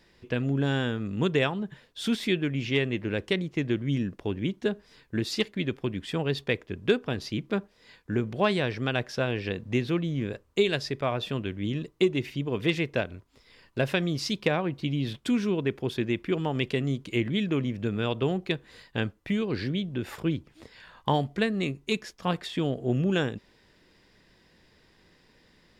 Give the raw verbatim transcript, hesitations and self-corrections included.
C'est un moulin moderne, soucieux de l'hygiène et de la qualité de l'huile produite. Le circuit de production respecte deux principes, le broyage-malaxage des olives et la séparation de l'huile et des fibres végétales. La famille Sicard utilise toujours des procédés purement mécaniques et l'huile d'olive demeure donc un pur jus de fruits. En pleine extraction au moulin,